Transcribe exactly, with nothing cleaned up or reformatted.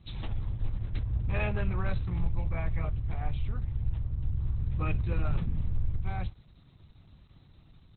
And then the rest of them will go back out to pasture. But uh, pasture